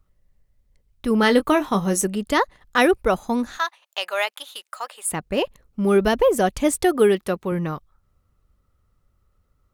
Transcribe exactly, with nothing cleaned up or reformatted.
তোমালোকৰ সহযোগিতা আৰু প্ৰশংসা এগৰাকী শিক্ষক হিচাপে মোৰ বাবে যথেষ্ট গুৰুত্বপূৰ্ণ।